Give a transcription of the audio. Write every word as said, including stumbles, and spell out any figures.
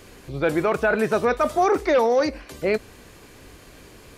Su servidor Charlie Zazueta, porque hoy... Eh,